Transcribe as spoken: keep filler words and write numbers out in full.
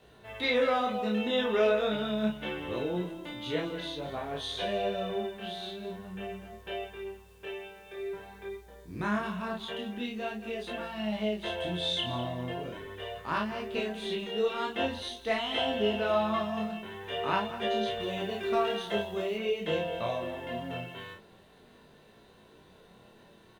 Fear of the mirror, both jealous of ourselves. My heart's too big, I guess my head's too small. I can't seem to understand it all. I just play the cards the way they fall.